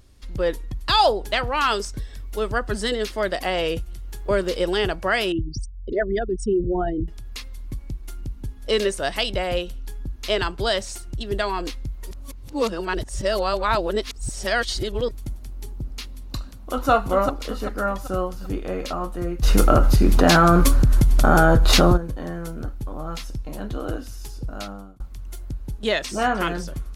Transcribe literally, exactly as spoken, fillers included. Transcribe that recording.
But, oh, that rhymes with representing for the A or the Atlanta Braves, and every other team won. And it's a heyday, and I'm blessed, even though I'm, well, I'm not tell why, why wouldn't it search it? What's up, bro? What's up? It's your girl, Sills, V A all day, two up, two down, uh, chilling in Los Angeles. Uh, yes, yeah, man.